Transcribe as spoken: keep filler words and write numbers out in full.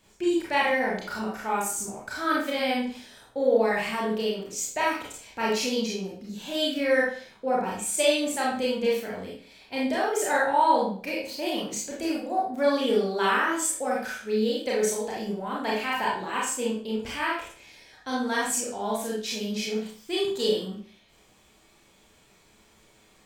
speak better and come across more confident, or how to gain respect by changing behavior or by saying something differently. And those are all good things, but they won't really last or create the result that you want, like have that lasting impact, unless you also change your thinking